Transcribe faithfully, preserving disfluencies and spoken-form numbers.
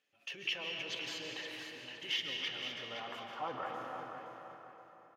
Two challenges were set, an additional challenge allowed for tiebreak.